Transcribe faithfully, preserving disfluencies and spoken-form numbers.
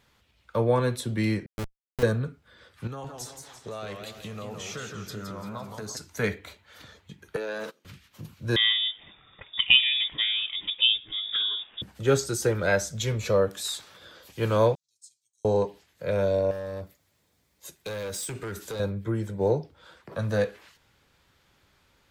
I wanted to be thin, not like, you know, shirt material, not this thick. Uh, this just the same as Gymshark's, you know, or uh, uh, super thin, breathable, and the